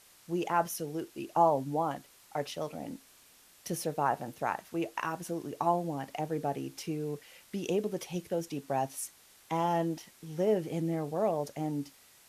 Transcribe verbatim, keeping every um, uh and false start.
we absolutely all want our children to survive and thrive. We absolutely all want everybody to be able to take those deep breaths and live in their world and